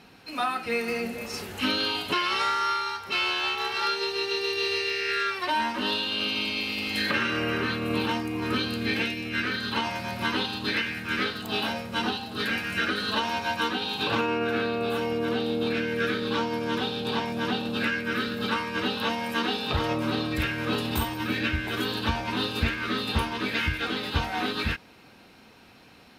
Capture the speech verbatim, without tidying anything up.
Markets.